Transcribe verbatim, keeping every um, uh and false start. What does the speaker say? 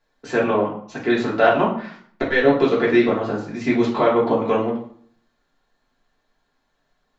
hacerlo, o sea, quiero disfrutar, ¿no? Pero pues lo que te digo, ¿no? O sea, si, si busco algo con, con mucho